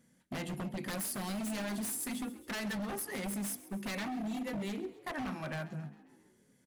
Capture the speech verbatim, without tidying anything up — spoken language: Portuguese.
né, de complicações, e ela disse que se sentiu traída duas vezes, porque era amiga dele e era namorada.